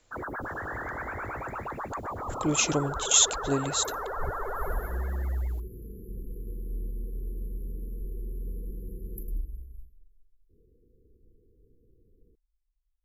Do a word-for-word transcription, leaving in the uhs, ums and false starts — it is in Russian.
включи романтический плейлист